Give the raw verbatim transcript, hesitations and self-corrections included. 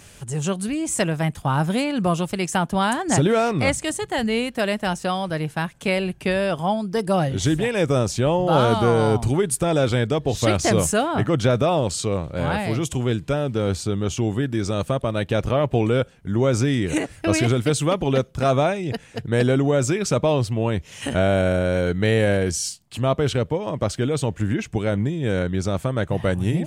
Aujourd'hui, c'est le vingt-trois avril. Bonjour Félix-Antoine. Salut Anne. Est-ce que cette année, tu as l'intention d'aller faire quelques rondes de golf? J'ai bien l'intention bon. euh, de trouver du temps à l'agenda pour Je faire sais que ça. ça. Écoute, j'adore ça. Il ouais. euh, faut juste trouver le temps de se, me sauver des enfants pendant quatre heures pour le loisir. Parce oui. que je le fais souvent pour le travail, mais le loisir, ça passe moins. Euh, mais... Euh, qui m'empêcherait pas, parce que là, ils sont plus vieux, je pourrais amener euh, mes enfants m'accompagner.